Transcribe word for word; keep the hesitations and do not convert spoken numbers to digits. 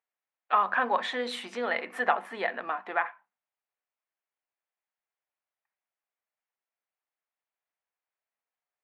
哦，看过，是徐静蕾自导自演的嘛，对吧？